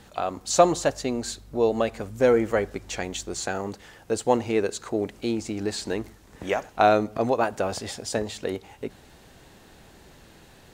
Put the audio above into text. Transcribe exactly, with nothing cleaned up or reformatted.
Um, some settings will make a very, very big change to the sound. There's one here that's called easy listening. Yep. Um, and what that does is essentially, it